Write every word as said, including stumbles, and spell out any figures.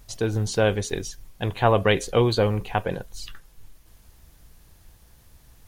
and services and calibrates ozone cabinets.